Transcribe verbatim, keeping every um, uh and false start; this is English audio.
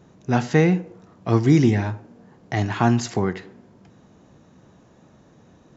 Lafe, Aurelia, and Hansford.